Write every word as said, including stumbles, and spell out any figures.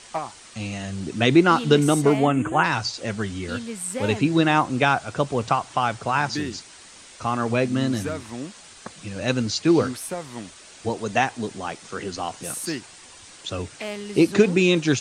Ah. And maybe not the number one class every year, but if he went out and got a couple of top five classes, Connor Wegman and you know Evan Stewart, what would that look like for his offense? So it could be interesting.